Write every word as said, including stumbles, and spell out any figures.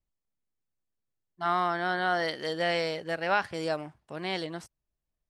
No, no, no, de, de, de, de rebaje, digamos. Ponele, no sé.